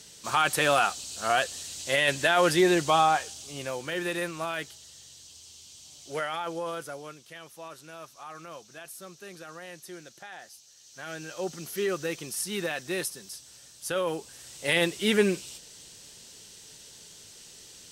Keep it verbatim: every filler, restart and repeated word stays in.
my hot-tail out, all right? And that was either by, you know, maybe they didn't like where I was, I wasn't camouflaged enough, I don't know. But that's some things I ran into in the past. Now in the open field, they can see that distance. So, and even